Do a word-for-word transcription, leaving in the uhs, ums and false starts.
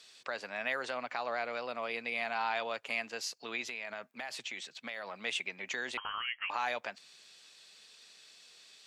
president in Arizona, Colorado, Illinois, Indiana, Iowa, Kansas, Louisiana, Massachusetts, Maryland, Michigan, New Jersey, Ohio, Pennsylvania.